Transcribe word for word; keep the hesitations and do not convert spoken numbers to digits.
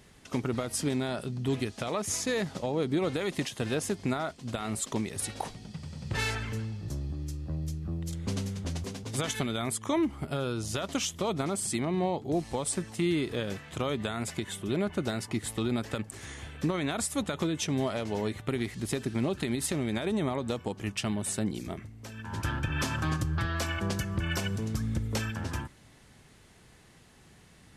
Prebacili na duge talase. Ovo je bilo devet i četrdeset na danskom jeziku. Zašto na danskom? Zato što danas imamo u poseti troje danskih studenta, danskih studenta novinarstva, tako da ćemo evo ovih prvih desetak minuta emisije Novinarenje malo da popričamo sa njima.